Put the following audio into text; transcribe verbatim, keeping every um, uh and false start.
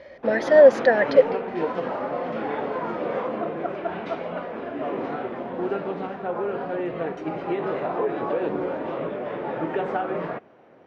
Marcel started.